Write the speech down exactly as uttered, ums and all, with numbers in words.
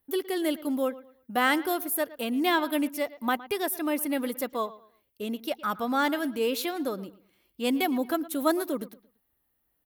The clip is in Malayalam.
വാതിൽക്കൽ നിൽക്കുമ്പോൾ ബാങ്ക് ഓഫീസർ എന്നെ അവഗണിച്ച് മറ്റ് കസ്റ്റമേഴ്സിനെ വിളിച്ചപ്പോ എനിക്ക് അപമാനവും ദേഷ്യവും തോന്നി. എൻറെ മുഖം ചുവന്നു തുടുത്തു.